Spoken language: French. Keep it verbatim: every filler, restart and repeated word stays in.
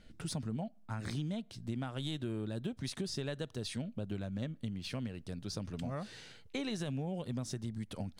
tout simplement un remake des Mariés de la deux, puisque c'est l'adaptation bah, de la même émission américaine, tout simplement. Voilà. Et Les Amours, eh ben, ça débute en